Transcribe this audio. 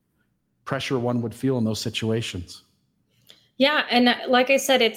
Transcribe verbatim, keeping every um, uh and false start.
pressure one would feel in those situations. Yeah. And like I said, it's